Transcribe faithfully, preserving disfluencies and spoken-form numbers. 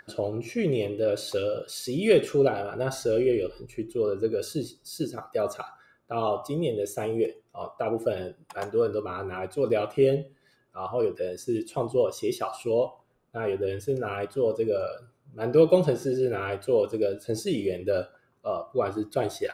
从去年的十一月出来嘛，那十二月有人去做了这个 市, 市场调查，到今年的三月、哦、大部分蛮多人都把它拿来做聊天，然后有的人是创作写小说，那有的人是拿来做这个，蛮多工程师是拿来做这个程式语言的呃，不管是撰写